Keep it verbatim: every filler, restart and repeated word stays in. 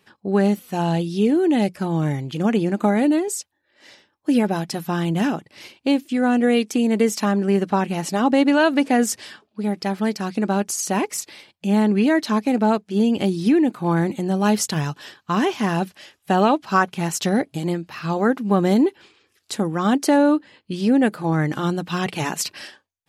with a unicorn. Do you know what a unicorn is? Well, you're about to find out. If you're under eighteen, it is time to leave the podcast now, baby love, because we are definitely talking about sex, and we are talking about being a unicorn in the lifestyle. I have fellow podcaster and empowered woman, Toronto Unicorn, on the podcast.